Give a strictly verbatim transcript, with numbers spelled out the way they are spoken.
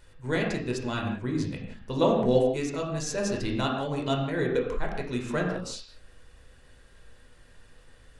Granted this line of reasoning, the lone wolf is of necessity not only unmarried but practically friendless.